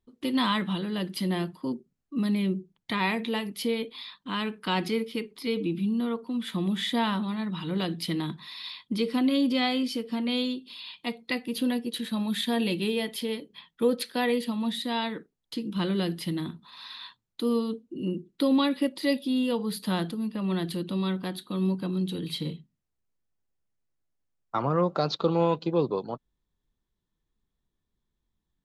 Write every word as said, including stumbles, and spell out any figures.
সত্যি না আর ভালো লাগছে না খুব, মানে টায়ার্ড লাগছে। আর কাজের ক্ষেত্রে বিভিন্ন রকম সমস্যা, আমার আর ভালো লাগছে না। যেখানেই যাই সেখানেই একটা কিছু না কিছু সমস্যা লেগেই আছে। রোজকার এই সমস্যা আর ঠিক ভালো লাগছে না। তো উম, তোমার ক্ষেত্রে কি অবস্থা? তুমি কেমন আছো? তোমার কাজকর্ম কেমন চলছে? আমারও কাজকর্ম কি বলবো